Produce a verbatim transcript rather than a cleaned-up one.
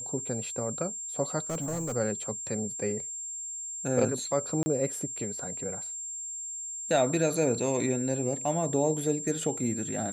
okurken işte orada. Sokaklar Hı. falan da böyle çok temiz değil. Böyle Evet. bakımı eksik gibi sanki biraz. Ya biraz evet o yönleri var ama doğal güzellikleri çok iyidir yani.